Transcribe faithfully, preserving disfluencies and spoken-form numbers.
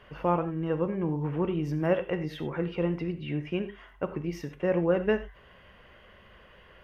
ḍfeṛ nniḍen n ugbur yezmer ad isewḥel kra n tvidyutin akked isebtar web.